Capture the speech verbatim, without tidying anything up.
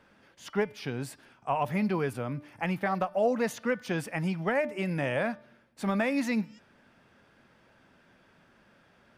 scriptures of Hinduism, and he found the oldest scriptures, and he read in there some amazing